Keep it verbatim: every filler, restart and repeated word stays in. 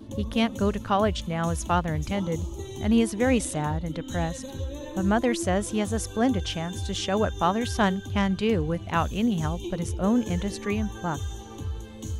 He can't go to college now as father intended, and he is very sad and depressed. But mother says he has a splendid chance to show what father's son can do without any help but his own industry and pluck.